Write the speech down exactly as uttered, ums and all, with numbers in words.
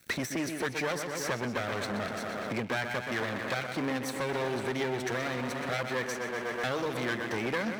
P Cs for just seven dollars a month. You can back up your own documents, photos, videos, drawings, projects, all of your data